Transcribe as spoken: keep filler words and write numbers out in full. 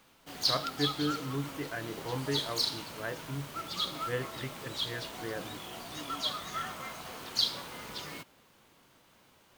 Stadtviertel musste eine Bombe aus dem Zweiten Weltkrieg entschärft werden.